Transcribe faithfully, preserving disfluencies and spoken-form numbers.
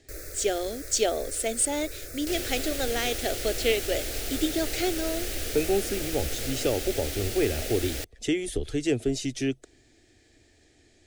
九九三三，明天盘中的 Light for Telegram 一定要看哦。本公司以往之绩效不保证未来获利，且与所推荐分析之